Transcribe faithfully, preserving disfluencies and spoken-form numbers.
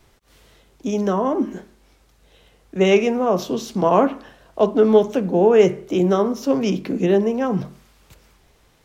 i nan. Vägen var så smal at vi måtte gå ett innan som vikugrenningene.